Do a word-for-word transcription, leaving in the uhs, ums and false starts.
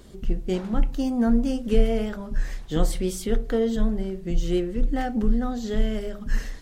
Et moi qui n'en ai guère, j'en suis sûre que j'en ai vu, j'ai vu la boulangère.